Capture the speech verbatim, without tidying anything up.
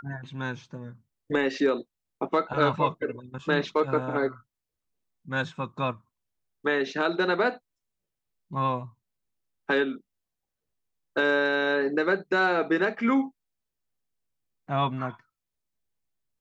ماشي ماشي تمام. ماشي يلا. أفكر انا هفكر أفكر بقى ماشي. ماشي، فكر في حاجة. آه ماشي فكرت. ماشي، هل ده نبات؟ اه. حلو. آه النبات ده بناكله؟ اه بناكل.